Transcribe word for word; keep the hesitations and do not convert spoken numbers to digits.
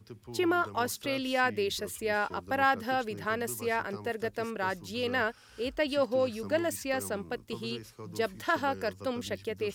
पश्चिम Australia देशस्य अपराध विधानस्य अन्तर्गतं राज्येन एतयोः युगलस्य सम्पत्तिः जब्धः कर्तुं शक्यते।